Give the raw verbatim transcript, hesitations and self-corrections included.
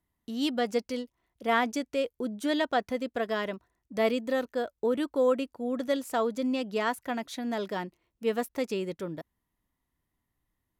ഈ ബജറ്റിൽ രാജ്യത്തെ ഉജ്ജ്വല പദ്ധതി പ്രകാരം ദരിദ്രർക്ക് ഒരു കോടി കൂടുതൽ സൗജന്യ ഗ്യാസ് കണക്ഷൻ നൽകാൻ വ്യവസ്ഥ ചെയ്തിട്ടുണ്ട്.